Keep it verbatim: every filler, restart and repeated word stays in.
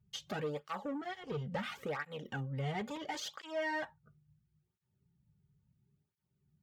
طريقهما للبحث عن الأولاد الأشقياء.